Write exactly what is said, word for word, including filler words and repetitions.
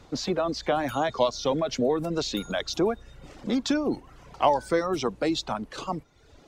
The seat on Sky High costs so much more than the seat next to it. Me too. Our fares are based on comfort.